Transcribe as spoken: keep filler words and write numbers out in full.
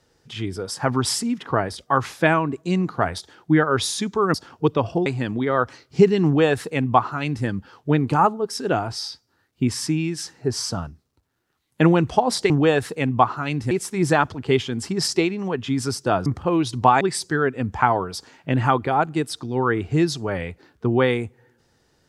Jesus, have received Christ, are found in Christ. We are super with the Holy Him. We are hidden with and behind Him. When God looks at us, He sees His Son. And when Paul states with and behind Him, it's these applications. He is stating what Jesus does, imposed by the Holy Spirit empowers, and how God gets glory His way, the way